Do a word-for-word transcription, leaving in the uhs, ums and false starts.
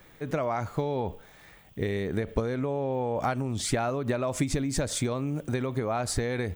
de trabajo eh, después de lo anunciado, ya la oficialización de lo que va a ser